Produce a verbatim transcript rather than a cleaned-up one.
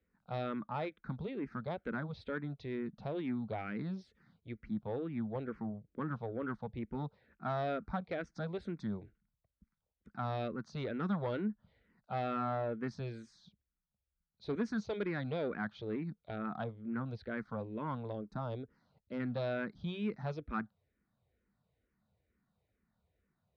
Um, I completely forgot that I was starting to tell you guys, you people, you wonderful, wonderful, wonderful people, uh, podcasts I listen to. Uh, let's see, another one. Uh, this is, so this is somebody I know, actually. Uh, I've known this guy for a long, long time, and uh, he has a podcast.